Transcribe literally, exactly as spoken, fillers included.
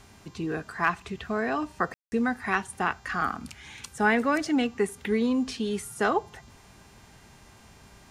do a craft tutorial for consumer crafts dot com. So I'm going to make this green tea soap.